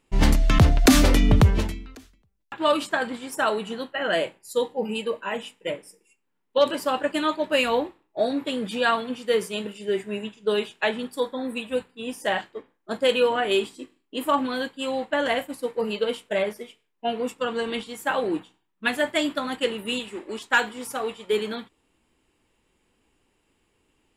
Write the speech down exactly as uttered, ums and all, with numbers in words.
Atual estado de saúde do Pelé, socorrido às pressas. Bom, pessoal, para quem não acompanhou, ontem, dia um de dezembro de dois mil e vinte e dois, a gente soltou um vídeo aqui, certo? Anterior a este, informando que o Pelé foi socorrido às pressas com alguns problemas de saúde. Mas até então, naquele vídeo, o estado de saúde dele não